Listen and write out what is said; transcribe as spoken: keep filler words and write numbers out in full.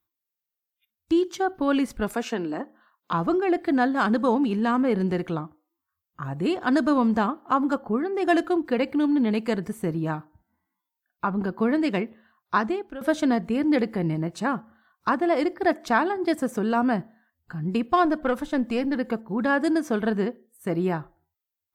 Teacher police ப்ரொஃபஷன்ல அவங்களுக்கு நல்ல அனுபவம் இல்லாம இருந்திருக்கலாம். அதே அனுபவம் தான் அவங்க குழந்தைகளுக்கும் கிடைக்கணும்னு நினைக்கிறது சரியா? அவங்க குழந்தைகள் அதே ப்ரொஃபஷனை தேர்ந்தெடுக்க நினைச்சா அதுல இருக்கிற சேலஞ்சஸை சொல்லாம கண்டிப்பா அந்த ப்ரொஃபஷன் தேர்ந்தெடுக்க கூடாதுன்னு சொல்றது சரியா?